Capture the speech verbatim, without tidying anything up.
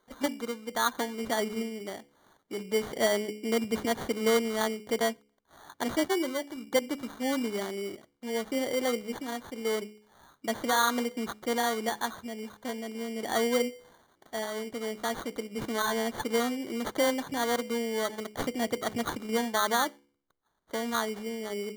الجروب بتاعهم مش عايزين نلبس آه نلبس نفس اللون يعني كده. انا شايفه ان الموقف بجد طفولي، يعني هو فيها ايه لو لبسنا نفس اللون؟ بس بقى عملت مشكله ولا احنا نستنى اللون الاول آه وانت ما ينفعش تلبسي معانا نفس اللون. المشكله ان احنا برضو مناقشتنا هتبقى في نفس اليوم مع بعض، فهم عايزين يعني